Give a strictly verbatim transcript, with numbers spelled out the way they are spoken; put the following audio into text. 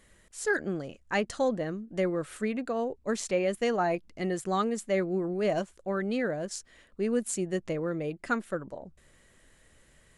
Certainly, I told them they were free to go or stay as they liked, and as long as they were with or near us, we would see that they were made comfortable.